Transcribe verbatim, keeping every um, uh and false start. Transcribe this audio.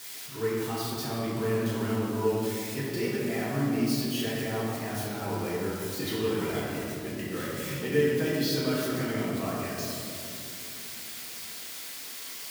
Great hospitality brands around the world. If David Allen needs to check out half an hour later, it's really good. It'd be great. Hey, David, thank you so much for coming on the podcast.